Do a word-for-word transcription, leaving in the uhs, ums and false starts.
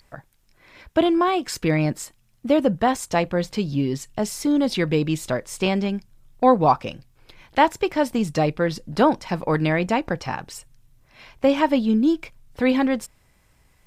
But in my experience, they're the best diapers to use as soon as your baby starts standing or walking. That's because these diapers don't have ordinary diaper tabs. They have a unique three hundred